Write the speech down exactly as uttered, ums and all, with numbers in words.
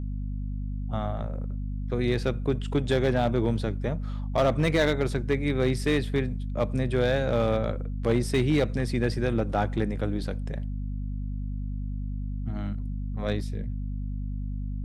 हाँ, तो ये सब कुछ कुछ जगह जहाँ पे घूम सकते हैं हम। और अपने क्या क्या कर सकते हैं कि वहीं से फिर अपने जो है अ, वहीं से ही अपने सीधा सीधा लद्दाख के लिए निकल भी सकते हैं। हम्म, वहीं से।